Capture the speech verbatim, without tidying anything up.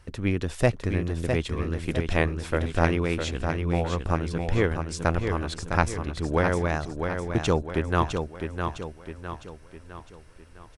It would affect an individual if he depends for evaluation more upon his appearance than upon his capacity to wear well. The joke did not.